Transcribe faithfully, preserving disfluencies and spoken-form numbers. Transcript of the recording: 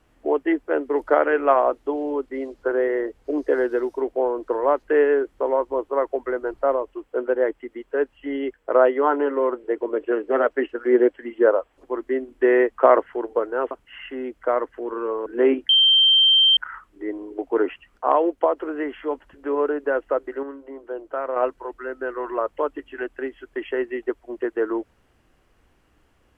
motiv pentru care la a doua dintre punctele de lucru controlate s-a luat măsura complementară a suspenderii activității raioanelor de comercializare a peștelui refrigerat. Vorbim de Carrefour Băneasa și Carrefour Lake din București. Au patruzeci și opt de ore de a stabili un inventar al problemelor la toate cele trei sute șaizeci de puncte de lucru.